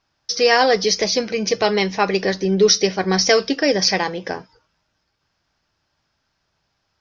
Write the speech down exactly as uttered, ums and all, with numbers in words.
Industrial existeixen principalment fàbriques d'indústria farmacèutica i de ceràmica.